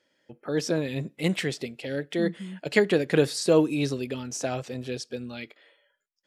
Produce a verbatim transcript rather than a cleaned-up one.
person, an interesting character, Mhm. a character that could have so easily gone south and just been like